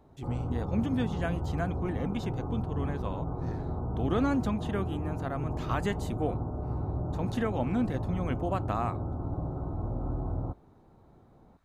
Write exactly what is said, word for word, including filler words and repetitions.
예, 홍준표 시장이 지난 구일 엠비씨 백분 토론에서 노련한 정치력이 있는 사람은 다 제치고 정치력 없는 대통령을 뽑았다.